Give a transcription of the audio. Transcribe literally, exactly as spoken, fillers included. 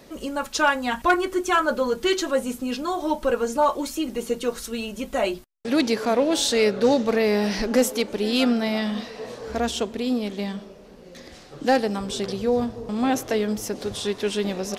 і навчання. Пані Тетяна Долетичева зі Сніжного перевезла усіх десятьох своїх дітей. Люди хороші, добрі, гостеприимні, хорошо прийняли, дали нам жилье. Ми залишаємося тут жити, вже не повертатися.